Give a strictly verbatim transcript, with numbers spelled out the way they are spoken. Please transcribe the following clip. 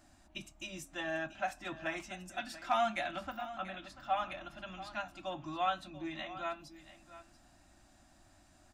it is the plasteel platings. I just can't get enough of them. I mean, I just can't get enough of them. I'm just going to have to go grind some green engrams.